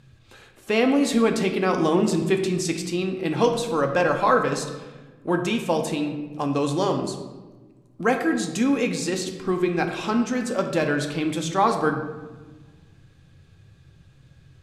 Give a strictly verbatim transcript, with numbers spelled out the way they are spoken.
Families who had taken out loans in fifteen sixteen in hopes for a better harvest were defaulting on those loans. Records do exist proving that hundreds of debtors came to Strasbourg